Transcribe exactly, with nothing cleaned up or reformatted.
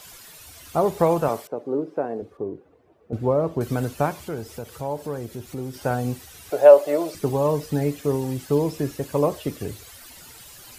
Our products are Bluesign approved and work with manufacturers that cooperate with Bluesign to help use the world's natural resources ecologically.